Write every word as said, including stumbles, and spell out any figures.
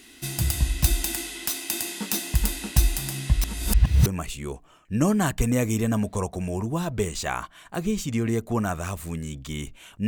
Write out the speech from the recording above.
Macio no nake nĩ agĩire na mũkoroko mũru wa mbeca agĩciria ũrĩa kuona thahabu nyingĩ.